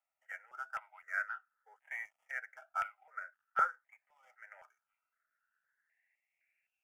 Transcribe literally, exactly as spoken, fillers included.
llanura camboyana posee cerca algunas altitudes menores.